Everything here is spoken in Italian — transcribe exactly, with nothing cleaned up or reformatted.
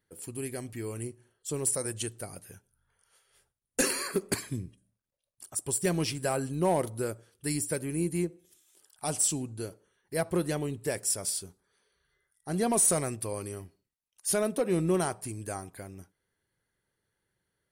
futuri campioni sono state gettate. Spostiamoci dal nord degli Stati Uniti al sud e approdiamo in Texas. Andiamo a San Antonio. San Antonio non ha Tim Duncan.